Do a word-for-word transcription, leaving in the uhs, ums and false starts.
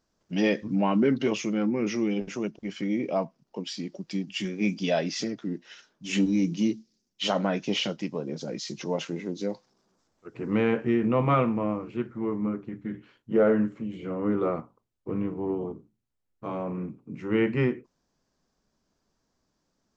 Mais moi-même, personnellement, j'aurais, j'aurais préféré, à- comme si écouter du reggae haïtien que du reggae jamaïcain chanté par les Haïtiens. Tu vois ce que je veux dire? Ok, mais et normalement, j'ai pu remarquer qu'il y a une fusion oui, là, au niveau euh, du reggae.